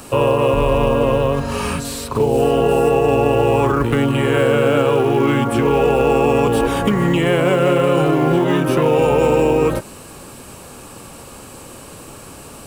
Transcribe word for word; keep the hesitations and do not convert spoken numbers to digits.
А скорбь не уйдет, не уйдет.